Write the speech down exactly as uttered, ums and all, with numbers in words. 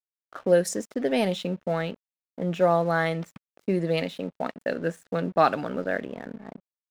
closest to the vanishing point and draw lines to the vanishing point. So this one, bottom one, was already in. I